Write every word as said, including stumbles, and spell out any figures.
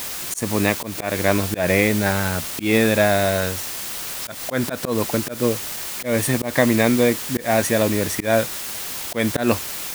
se ponía a contar granos de arena, piedras, o sea, cuenta todo, cuenta todo. Que a veces va caminando de, de, hacia la universidad, cuenta los